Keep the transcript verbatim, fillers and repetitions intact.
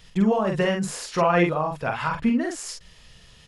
Do I then strive after happiness?